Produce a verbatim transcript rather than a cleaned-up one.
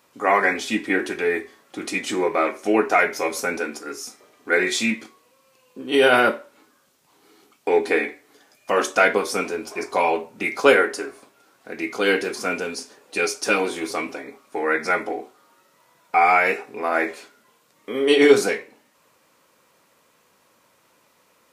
Grog and Sheep here today to teach you about four types of sentences. Ready, Sheep? Yeah. Okay. First type of sentence is called declarative. A declarative sentence just tells you something. For example, I like music.